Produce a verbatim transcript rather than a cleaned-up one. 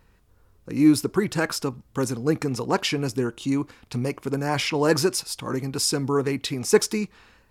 They used the pretext of President Lincoln's election as their cue to make for the national exits starting in December of eighteen sixty,